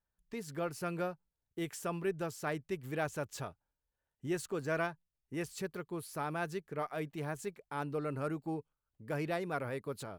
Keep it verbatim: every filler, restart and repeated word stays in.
तिस गढसँग एक समृद्ध साहित्यिक विरासत छ, यसको जरा यस क्षेत्रको सामाजिक र ऐतिहासिक आन्दोलनहरूको गहिराइमा रहेको छ।